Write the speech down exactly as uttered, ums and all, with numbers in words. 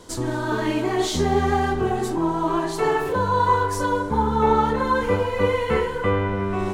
Tiny shepherds watch their flocks upon a hill.